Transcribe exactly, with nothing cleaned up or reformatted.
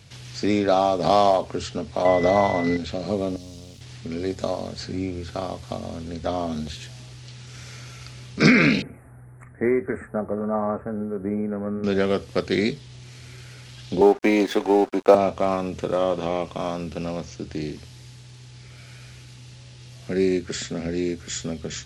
Sri Radha Krishna Padan Sahagana Lita Sri Vishakha Nitansh He Krishna Karuna Sindhu Deenabandhu Jagatpati Gopesha Gopika Kanta Radha Kanta Namastuti Hare Krishna Hare Krishna Krishna